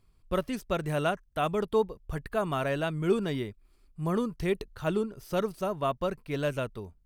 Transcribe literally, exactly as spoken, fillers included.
प्रतिस्पर्ध्याला ताबडतोब फटका मारायला मिळू नये म्हणून थेट खालून सर्व्हचा वापर केला जातो.